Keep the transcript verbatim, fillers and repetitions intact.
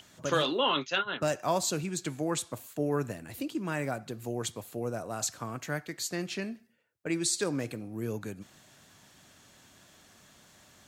But For he, a long time. But also, he was divorced before then. I think he might have got divorced before that last contract extension, but he was still making real good.